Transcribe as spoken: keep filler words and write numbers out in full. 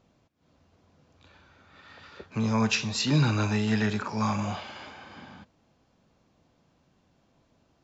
Мне очень сильно надоели рекламу.